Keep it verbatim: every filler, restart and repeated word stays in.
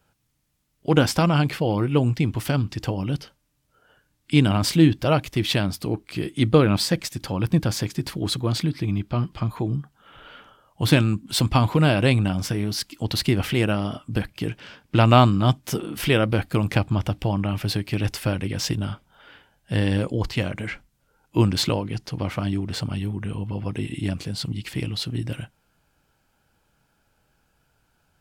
Och där stannade han kvar långt in på femtiotalet. Innan han slutar aktiv tjänst, och i början av sextiotalet, nittonhundrasextiotvå, så går han slutligen i pension. Och sen som pensionär ägnar han sig åt att skriva flera böcker. Bland annat flera böcker om Kap Matapan, där han försöker rättfärdiga sina eh, åtgärder under slaget och varför han gjorde som han gjorde och vad var det egentligen som gick fel och så vidare.